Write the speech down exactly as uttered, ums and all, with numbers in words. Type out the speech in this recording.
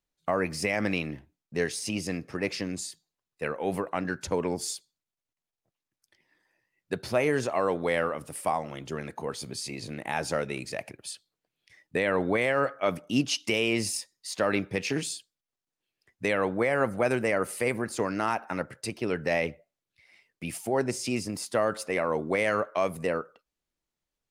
are examining their season predictions, their over-under totals, the players are aware of the following during the course of a season, as are the executives. They are aware of each day's starting pitchers. They are aware of whether they are favorites or not on a particular day. Before the season starts, they are aware of their